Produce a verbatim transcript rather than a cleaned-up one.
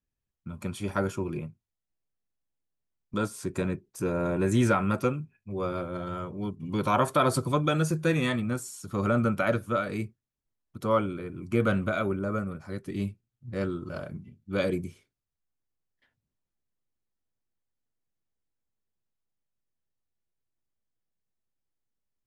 ما كانش في حاجة شغل يعني. بس كانت آه، لذيذة عامة و... واتعرفت على ثقافات بقى الناس التانية، يعني الناس في هولندا انت عارف بقى ايه، بتوع ال- الجبن بقى واللبن والحاجات ايه، هي البقري دي.